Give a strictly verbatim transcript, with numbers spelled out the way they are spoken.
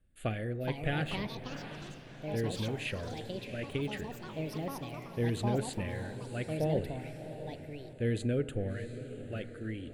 Fire like Fire passion. Like passion. There's, There's no sharp like hatred. like hatred. There's no snare. There's like no snare like There's folly. No torrent like greed. There's no torrent like greed.